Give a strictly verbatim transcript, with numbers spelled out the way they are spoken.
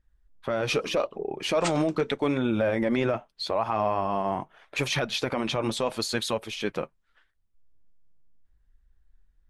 فشرم ممكن تكون جميلة صراحة. ما شفتش حد اشتكى من شرم سواء في الصيف سواء في الشتاء.